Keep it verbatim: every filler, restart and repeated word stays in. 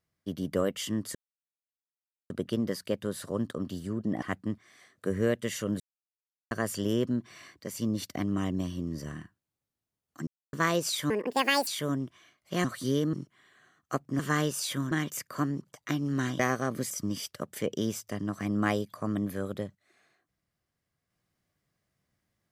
die die Deutschen zu Beginn des Ghettos rund um die Juden hatten, gehörte schon zu Sarahs Leben, dass sie nicht einmal mehr hinsah. Und wer weiß schon, und wer weiß schon, wer auch jem, ob nur weiß schon, mals kommt ein Mai. Sarah wusste nicht, ob für Esther noch ein Mai kommen würde.